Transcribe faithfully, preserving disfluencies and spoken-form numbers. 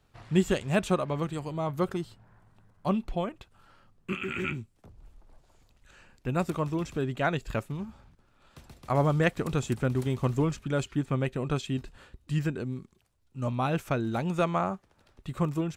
nicht direkt ein Headshot, aber wirklich auch immer wirklich on point. Denn das sind Konsolenspieler, die gar nicht treffen. Aber man merkt den Unterschied, wenn du gegen Konsolenspieler spielst, man merkt den Unterschied, die sind im Normalfall langsamer, die Konsolenspieler.